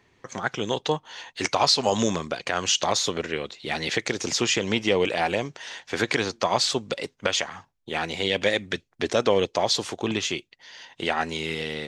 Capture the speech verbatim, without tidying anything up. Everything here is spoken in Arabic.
معاك لنقطة. التعصب عموما بقى كمان مش التعصب الرياضي، يعني فكرة السوشيال ميديا والإعلام في فكرة التعصب بقت بشعة، يعني هي بقت بت- بتدعو للتعصب في كل شيء. يعني